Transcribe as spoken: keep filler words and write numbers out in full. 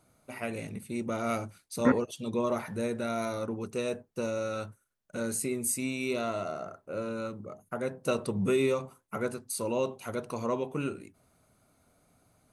حاجة يعني، في بقى سواء ورش نجارة، حدادة، روبوتات، سي ان سي، حاجات طبية، حاجات اتصالات، حاجات كهرباء، كل